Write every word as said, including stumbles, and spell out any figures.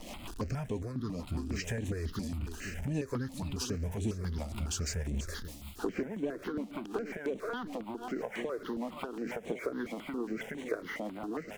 A pápa gondolatban és terveikben melyek a legfontosabbak az ön meglátása szerint? Hogyha mindenki beszédet átadott a sajtónak természetesen és a szülős titkárságának,